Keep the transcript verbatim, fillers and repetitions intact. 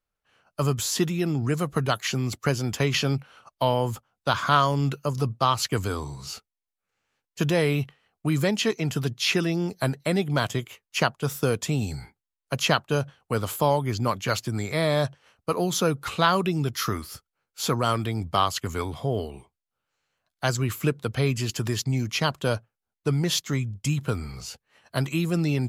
of Obsidian River Productions' presentation of The Hound of the Baskervilles. Today, we venture into the chilling and enigmatic Chapter thirteen, a chapter where the fog is not just in the air, but also clouding the truth surrounding Baskerville Hall. As we flip the pages to this new chapter, the mystery deepens, and even the